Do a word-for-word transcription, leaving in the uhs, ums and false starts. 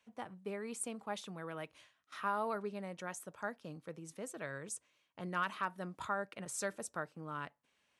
That very same question where we're like, how are we going to address the parking for these visitors and not have them park in a surface parking lot?